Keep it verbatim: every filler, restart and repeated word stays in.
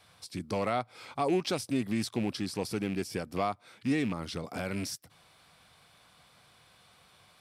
Dora a účastník výskumu číslo sedemdesiatdva, jej manžel Ernst.